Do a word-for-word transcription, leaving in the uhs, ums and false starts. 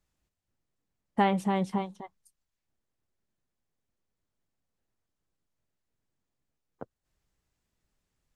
ใช่ใช่ใช่ใช่